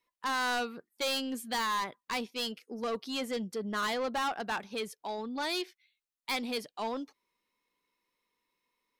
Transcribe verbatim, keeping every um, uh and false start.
of things that I think Loki is in denial about, about his own life and his own